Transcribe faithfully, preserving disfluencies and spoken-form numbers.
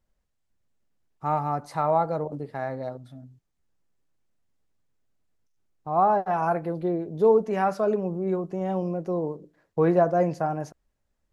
हाँ हाँ, छावा का रोल दिखाया गया है उसमें। हाँ यार, क्योंकि जो इतिहास वाली मूवी होती हैं उनमें तो हो ही जाता है इंसान ऐसा।